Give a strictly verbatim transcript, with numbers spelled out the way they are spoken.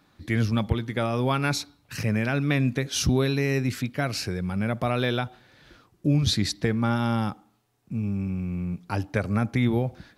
tienes una política de aduanas, generalmente suele edificarse de manera paralela un sistema mmm, alternativo